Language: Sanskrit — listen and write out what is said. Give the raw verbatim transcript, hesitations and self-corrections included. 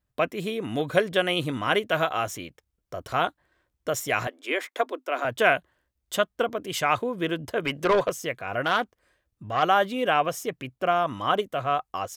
पतिः मुघल् जनैः मारितः आसीत्, तथा तस्याः ज्येष्ठपुत्रः च छत्रपतिशाहुविरुद्धविद्रोहस्य कारणात् बालाजीरावस्य पित्रा मारितः आसीत्।